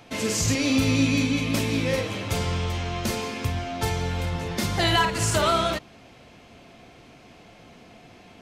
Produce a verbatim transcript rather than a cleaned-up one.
To see it. Like the sun.